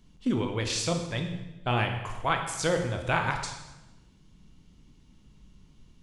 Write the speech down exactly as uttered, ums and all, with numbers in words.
You will wish something. I am quite certain of that.